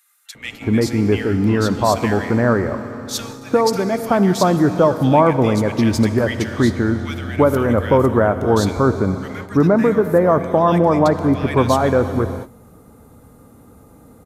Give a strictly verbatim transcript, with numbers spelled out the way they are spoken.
to making this a near impossible scenario. So the next time you find yourself marveling at these majestic creatures, whether in a photograph or in person, remember that they are far more likely to provide us with